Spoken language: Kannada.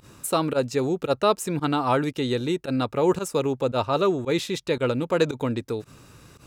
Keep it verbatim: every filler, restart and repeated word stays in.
ಸಾಮ್ರಾಜ್ಯವು ಪ್ರತಾಪ್ ಸಿಂಹನ ಆಳ್ವಿಕೆಯಲ್ಲಿ ತನ್ನ ಪ್ರೌಢ ಸ್ವರೂಪದ ಹಲವು ವೈಶಿಷ್ಟ್ಯಗಳನ್ನು ಪಡೆದುಕೊಂಡಿತು.